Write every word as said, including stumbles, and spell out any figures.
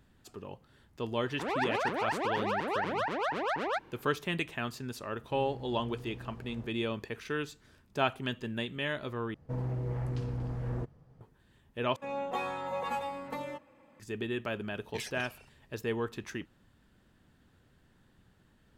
Hospital, the largest pediatric hospital in Ukraine. The first-hand accounts in this article, along with the accompanying video and pictures, document the nightmare of a re- It also exhibited by the medical staff as they work to treat